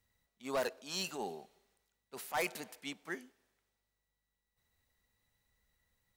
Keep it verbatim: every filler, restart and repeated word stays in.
your ego to fight with people?